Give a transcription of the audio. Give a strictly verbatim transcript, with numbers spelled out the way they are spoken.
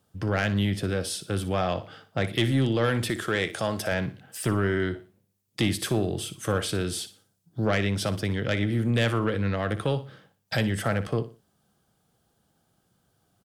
brand new to this as well. Like if you learn to create content through these tools versus writing something, you're like if you've never written an article and you're trying to put